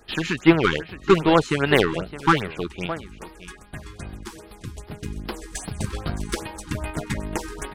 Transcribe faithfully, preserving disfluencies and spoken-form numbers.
时事经纬，更多新闻内容，欢迎收听。